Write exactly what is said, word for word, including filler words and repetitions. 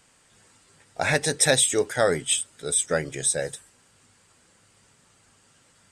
"I had to test your courage," the stranger said.